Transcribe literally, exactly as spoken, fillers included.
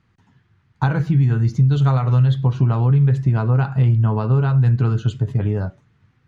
Ha recibido distintos galardones por su labor investigadora e innovadora dentro de su especialidad.